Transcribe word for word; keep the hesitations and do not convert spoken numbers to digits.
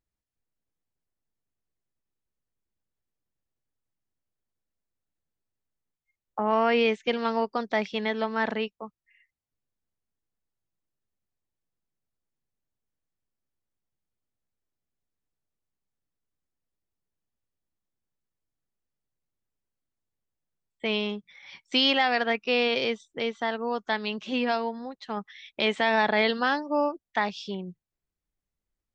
Ay, es que el mango con tajín es lo más rico. Sí, sí, la verdad que es, es algo también que yo hago mucho, es agarrar el mango, tajín.